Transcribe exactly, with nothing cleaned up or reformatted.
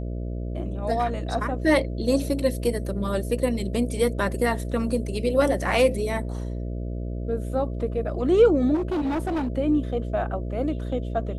يعني هو مش للاسف. عارفة ليه الفكرة في كده. طب ما هو الفكرة ان البنت ديت بعد كده على فكرة ممكن تجيبي الولد عادي يعني. بالظبط كده. وليه؟ وممكن مثلا تاني خلفة او تالت خلفة